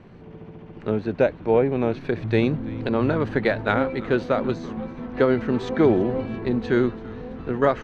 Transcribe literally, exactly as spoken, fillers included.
I was a deck boy when I was fifteen, and I'll never forget that, because that was going from school into the rough